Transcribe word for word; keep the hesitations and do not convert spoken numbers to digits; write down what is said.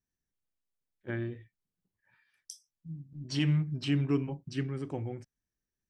对，gym gym room 哦，gym room 是公共